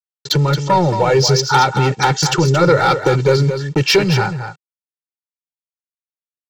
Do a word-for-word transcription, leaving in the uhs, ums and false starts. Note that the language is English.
to my phone? Why does this app need access to another app that it doesn't, it shouldn't have?